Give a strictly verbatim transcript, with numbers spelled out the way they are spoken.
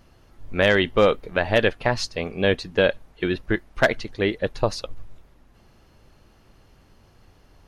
Mary Book, the head of casting, noted that "it was pr- practically a toss-up".